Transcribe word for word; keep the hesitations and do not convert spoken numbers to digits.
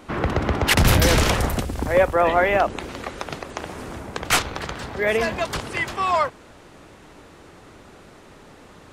Hurry up, bro, hurry up. You ready?